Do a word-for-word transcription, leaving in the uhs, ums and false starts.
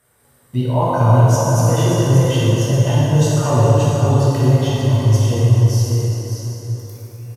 The archives and special collections at Amherst College holds a collection of his children's sketches.